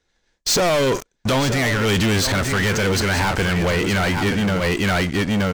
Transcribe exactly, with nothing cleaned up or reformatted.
So the only thing I could really do is kind of forget that it was going to happen and wait. You know, I, you know, wait. You know, I, you know.